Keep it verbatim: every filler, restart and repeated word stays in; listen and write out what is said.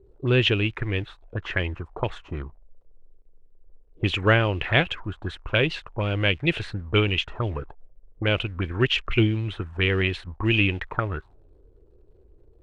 leisurely commenced a change of costume. His round hat was displaced by a magnificent burnished helmet, mounted with rich plumes of various brilliant colours.